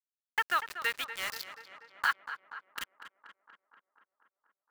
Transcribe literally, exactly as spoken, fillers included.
Devinhas.